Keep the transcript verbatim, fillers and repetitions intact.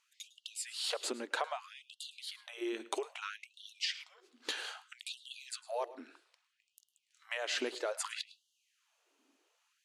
dass ich, ich habe so eine Kamera, die kann ich in die Grundleitung einschieben und kann also orten. Mehr schlechter als richtig.